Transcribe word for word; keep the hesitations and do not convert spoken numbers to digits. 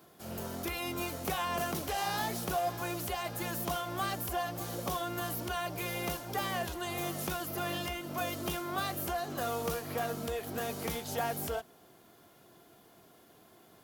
Ты не карандаш, чтобы взять и сломаться. У нас многоэтажные чувства, лень подниматься, на выходных накричаться.